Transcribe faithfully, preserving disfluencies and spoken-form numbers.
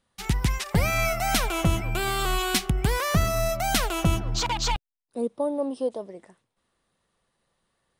Λοιπόν, νομίζω ότι το βρήκα.